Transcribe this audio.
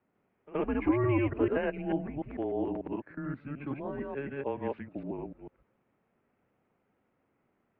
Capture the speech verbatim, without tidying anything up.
A majority of the annual rainfall occurs in July and August below.